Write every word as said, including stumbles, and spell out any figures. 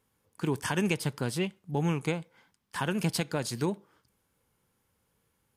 그리고 다른 개체까지 머물게 다른 개체까지도